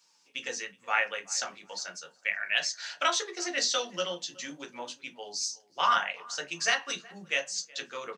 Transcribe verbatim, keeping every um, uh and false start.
because it violates some people's sense of fairness, but also because it has so little to do with most people's lives. Like, exactly who gets to go to